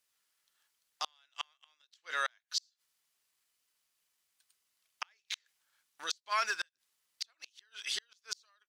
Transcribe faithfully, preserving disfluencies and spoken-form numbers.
on, on, on the Twitter X. Ike responded that, Tony, here's, here's this article